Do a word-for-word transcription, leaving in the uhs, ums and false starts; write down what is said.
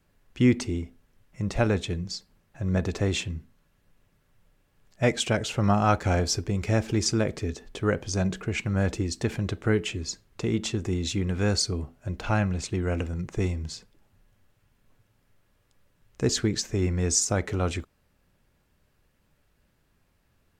beauty, intelligence, and meditation. Extracts from our archives have been carefully selected to represent Krishnamurti's different approaches to each of these universal and timelessly relevant themes. This week's theme is psychological.